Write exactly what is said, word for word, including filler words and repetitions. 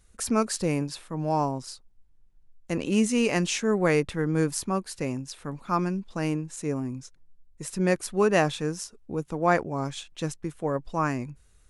Smoke stains from walls. An easy and sure way to remove smoke stains from common plain ceilings is to mix wood ashes with the whitewash just before applying.